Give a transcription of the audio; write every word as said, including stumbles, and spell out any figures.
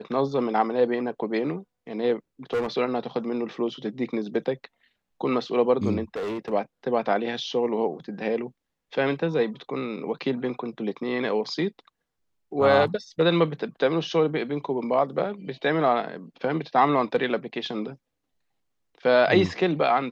بتنظم العملية بينك وبينه، يعني هي بتبقى مسؤولة انها تاخد منه الفلوس وتديك نسبتك، تكون مسؤولة برضو ان امم انت ايه تبعت تبعت عليها الشغل وهو وتديها له. فاهم انت؟ زي بتكون وكيل بينكم انتوا الاتنين يعني، او وسيط. اه وبس بدل ما بت- بتعملوا الشغل بي- بينكم وبين بعض بقى، بتتعملوا على فاهم، بتتعاملوا عن طريق الابليكيشن ده. فأي امم سكيل بقى عندك